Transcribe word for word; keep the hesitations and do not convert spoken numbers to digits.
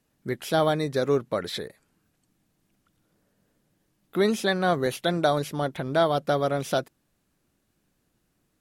વિકસાવવાની જરૂર પડશે. ક્વીન્સલેન્ડના વેસ્ટર્ન ડાઉન્સમાં ઠંડા વાતાવરણ સાથે